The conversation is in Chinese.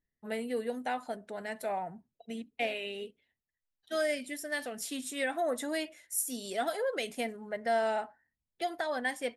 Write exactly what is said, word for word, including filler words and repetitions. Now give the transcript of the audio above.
我们有用到很多那种玻璃杯，对，就是那种器具，然后我就会洗，然后因为每天我们的用到的那些